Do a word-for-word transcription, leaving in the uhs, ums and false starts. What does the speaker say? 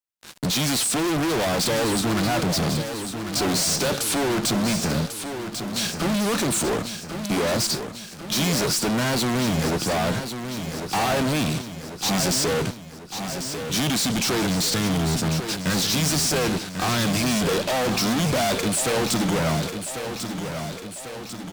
And Jesus fully realized all that was going to happen to him, so he stepped forward to meet them. "Who are you looking for?" he asked. "Jesus, the Nazarene," they replied. "I am he," Jesus said. Judas, who betrayed him, was standing with him, and as Jesus said, "I am he," they all drew back and fell to the ground.